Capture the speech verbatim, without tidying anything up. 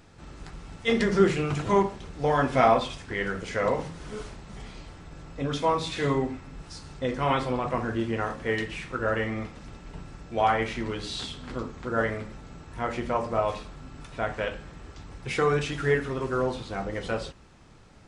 In conclusion, to quote Lauren Faust, the creator of the show, in response to a comment someone left on her DeviantArt page regarding why she was, or regarding how she felt about the fact that the show that she created for little girls was now being obsessed